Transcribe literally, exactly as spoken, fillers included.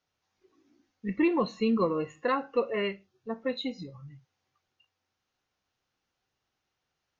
Il primo singolo estratto è "La precisione".